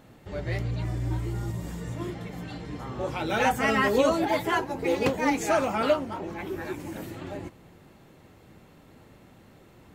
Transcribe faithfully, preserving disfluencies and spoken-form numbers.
Mueve. Ojalá la salación de sapo que le caiga. Un solo jalón.